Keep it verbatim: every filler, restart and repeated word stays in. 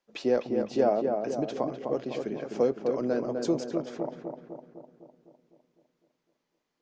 Pierre Omidyar ist mitverantwortlich für den Erfolg der Online-Auktionsplattform.